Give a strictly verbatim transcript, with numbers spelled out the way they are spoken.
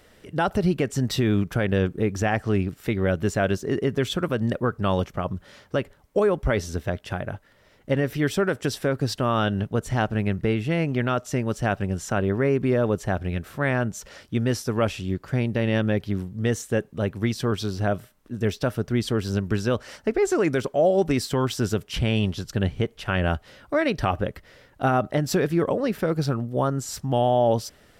Not that he gets into trying to exactly figure out this out. Is it, it, there's sort of a network knowledge problem. Like oil prices affect China. And if you're sort of just focused on what's happening in Beijing, you're not seeing what's happening in Saudi Arabia, what's happening in France. You miss the Russia-Ukraine dynamic. You miss that like resources have, there's stuff with resources in Brazil. Like basically there's all these sources of change that's going to hit China or any topic. Um, and so if you're only focused on one small